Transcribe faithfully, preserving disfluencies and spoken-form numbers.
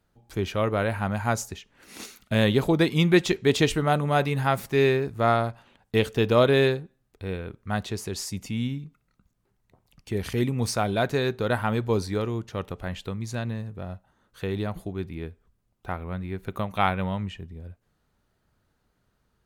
فشار برای همه هستش. یه خود این به چشم من اومد این هفته و اقتدار منچستر سیتی که خیلی مسلطه، داره همه بازی‌ها رو چهار تا پنج تا میزنه و خیلی هم خوبه دیگه، تقریبا دیگه فکر کنم قهرمان میشه دیگه.